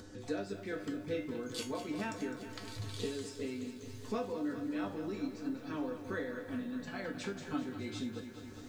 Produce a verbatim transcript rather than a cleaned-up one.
It does appear from the paperwork that what we have here is a club owner who now believes in the power of prayer and an entire church congregation that